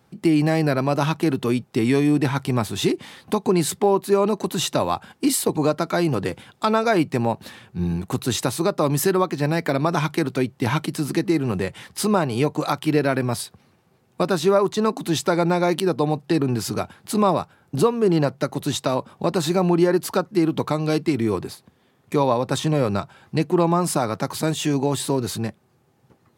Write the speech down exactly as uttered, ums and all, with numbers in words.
ていないならまだ履けると言って余裕で履きますし、特にスポーツ用の靴下は一足が高いので穴が開いても、うん、靴下姿を見せるわけじゃないからまだ履けると言って履き続けているので、妻によく呆れられます。私はうちの靴下が長生きだと思っているんですが、妻はゾンビになった靴下を私が無理やり使っていると考えているようです。今日は私のようなネクロマンサーがたくさん集合しそうですね。